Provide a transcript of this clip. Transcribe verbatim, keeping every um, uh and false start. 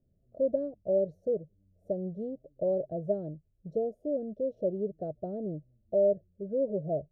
खुदा और सुर, संगीत और अजान जैसे उनके शरीर का पानी और रूह है।